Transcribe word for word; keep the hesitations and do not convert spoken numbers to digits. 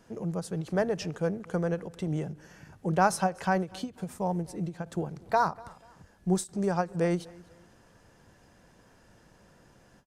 Und was wir nicht managen können, können wir nicht optimieren. Und da es halt keine Key-Performance-Indikatoren gab, mussten wir halt welche